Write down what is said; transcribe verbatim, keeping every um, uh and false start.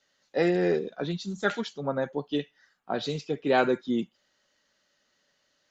é, a gente não se acostuma, né? Porque a gente que é criado aqui